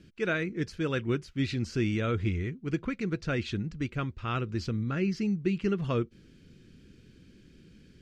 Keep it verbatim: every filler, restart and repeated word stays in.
G'day, it's Phil Edwards, Vision C E O here, with a quick invitation to become part of this amazing beacon of hope